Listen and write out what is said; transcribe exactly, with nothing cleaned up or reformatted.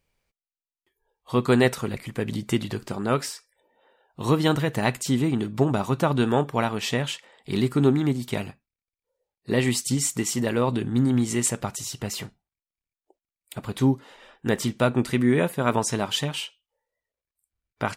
Reconnaître la culpabilité du docteur Knox reviendrait à activer une bombe à retardement pour la recherche et l'économie médicale. La justice décide alors de minimiser sa participation. Après tout, n'a-t-il pas contribué à faire avancer la recherche ? Par